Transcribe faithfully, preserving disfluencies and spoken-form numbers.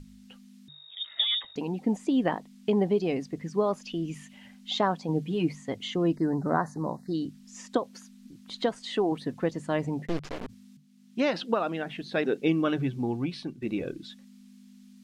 And you can see that in the videos, because whilst he's shouting abuse at Shoigu and Gerasimov, he stops just short of criticizing Putin. Yes, well, I mean, I should say that in one of his more recent videos,